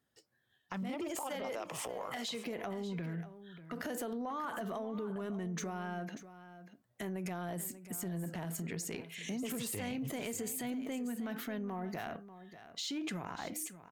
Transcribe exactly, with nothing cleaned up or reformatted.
I've Maybe never thought about that before. As you get older, because a lot of older women drive, and the guys sit in the passenger seat. It's the same thing. It's the same thing with my friend Margot. She drives,